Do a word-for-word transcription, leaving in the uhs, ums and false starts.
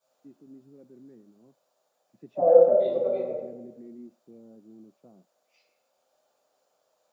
Sì, su misura per me, no? Se ci pensi è un po' la tecnologia delle playlist che uno c'ha.